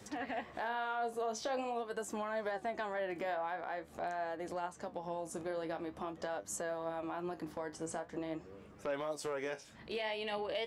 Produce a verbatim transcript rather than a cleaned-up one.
uh, I, was, I was struggling a little bit this morning, but I think I'm ready to go. I, I've uh, these last couple holes have really got me pumped up, so um, I'm looking forward to this afternoon. Same answer, I guess. Yeah, you know, it